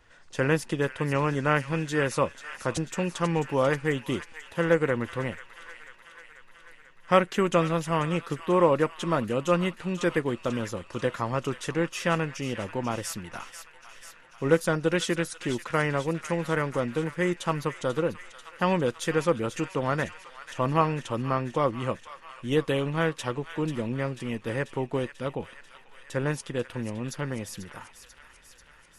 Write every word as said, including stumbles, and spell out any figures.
젤렌스키 대통령은 이날 현지에서 가진 총참모부와의 회의 뒤 텔레그램을 통해 하르키우 전선 상황이 극도로 어렵지만 여전히 통제되고 있다면서 부대 강화 조치를 취하는 중이라고 말했습니다. 올렉산드르 시르스키 우크라이나군 총사령관 등 회의 참석자들은 향후 며칠에서 몇 주 동안의 전황 전망과 위협, 이에 대응할 자국군 역량 등에 대해 보고했다고 젤렌스키 대통령은 설명했습니다.